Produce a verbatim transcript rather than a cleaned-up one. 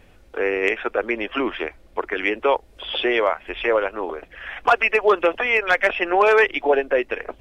eh, eso también influye, porque el viento lleva, se lleva las nubes. Mati, te cuento, estoy en la calle nueve y cuarenta y tres.